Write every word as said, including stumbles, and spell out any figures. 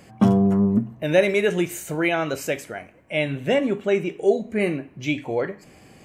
and then immediately three on the sixth string. And then you play the open G chord,